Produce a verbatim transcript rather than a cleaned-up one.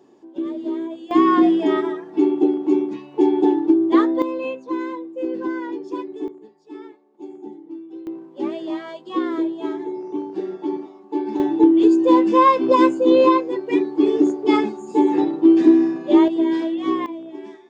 呀呀呀！那杯里唱起晚上的歌唱，呀呀呀呀！Mister Ted Lassie and the Breakfast Nuts, yeah yeah yeah yeah.